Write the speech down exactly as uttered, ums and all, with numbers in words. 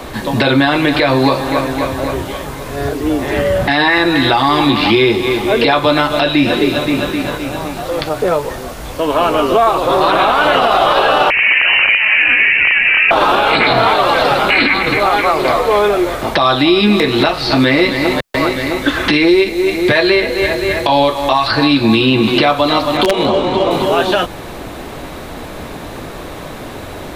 दरम्यान में क्या हुआ? ऐन लाम ये क्या बना? अली। सुभान अल्लाह। तालीम के लफ्ज में ते पहले और आखिरी मीम क्या बना? तुम।